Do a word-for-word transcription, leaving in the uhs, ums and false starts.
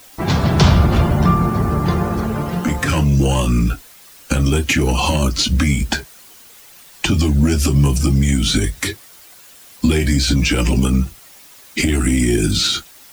Become one and let your hearts beat to the rhythm of the music. Ladies and gentlemen, here he is.